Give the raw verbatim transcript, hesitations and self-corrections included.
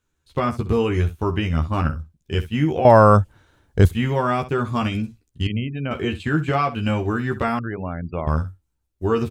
responsibility for being a hunter. If you are, if you are out there hunting, you need to know, it's your job to know where your boundary lines are, where the